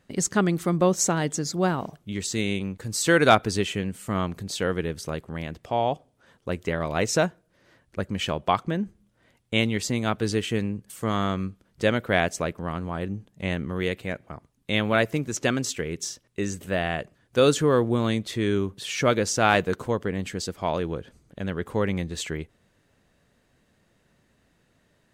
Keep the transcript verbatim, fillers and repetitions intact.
is coming from both sides as well. You're seeing concerted opposition from conservatives like Rand Paul, like Darrell Issa, like Michelle Bachmann, and you're seeing opposition from Democrats like Ron Wyden and Maria Cantwell. And what I think this demonstrates is that those who are willing to shrug aside the corporate interests of Hollywood and the recording industry